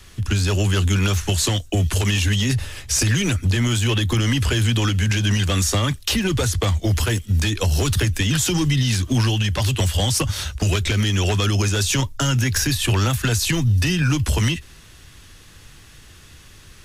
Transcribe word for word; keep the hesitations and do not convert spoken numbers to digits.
plus zéro virgule neuf pour cent au premier juillet. C'est l'une des mesures d'économie prévues dans le budget deux mille vingt-cinq qui ne passe pas auprès des retraités. Ils se mobilisent aujourd'hui partout en France pour réclamer une revalorisation indexée sur l'inflation dès le premier